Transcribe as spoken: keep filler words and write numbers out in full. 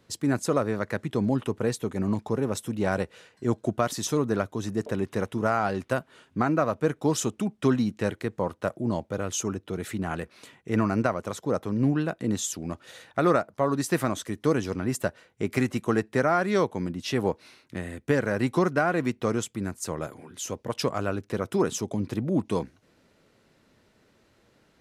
Spinazzola aveva capito molto presto che non occorreva studiare e occuparsi solo della cosiddetta letteratura alta, ma andava percorso tutto l'iter che porta un'opera al suo lettore finale e non andava trascurato nulla e nessuno. Allora Paolo Di Stefano, scrittore, giornalista e critico letterario, come dicevo, eh, per ricordare Vittorio Spinazzola, il suo approccio alla letteratura, il suo contributo